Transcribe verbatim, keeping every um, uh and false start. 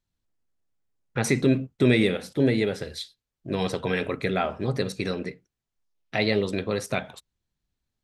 Así tú, tú me llevas, tú me llevas a eso. No vamos a comer en cualquier lado, ¿no? Tenemos que ir donde hayan los mejores tacos.